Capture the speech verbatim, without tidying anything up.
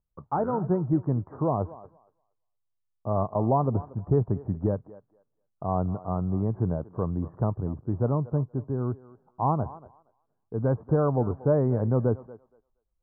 I don't think you can trust uh, a lot of the statistics you get on on the internet from these companies, because I don't think that they're honest. That's terrible to say. I know that's